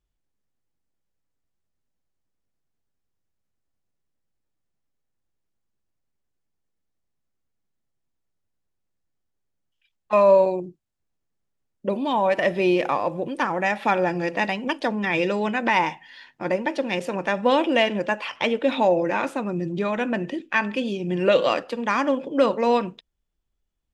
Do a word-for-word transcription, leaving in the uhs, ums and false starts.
Ồ, đúng rồi, tại vì ở Vũng Tàu đa phần là người ta đánh bắt trong ngày luôn đó bà. Rồi đánh bắt trong ngày xong người ta vớt lên, người ta thả vô cái hồ đó, xong rồi mình vô đó mình thích ăn cái gì mình lựa trong đó luôn cũng được luôn.